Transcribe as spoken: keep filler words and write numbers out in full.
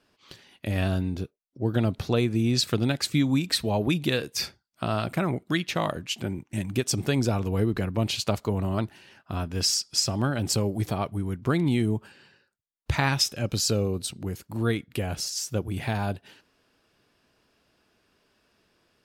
And we're going to play these for the next few weeks while we get uh, kind of recharged and, and get some things out of the way. We've got a bunch of stuff going on uh, this summer. And so we thought we would bring you past episodes with great guests that we had.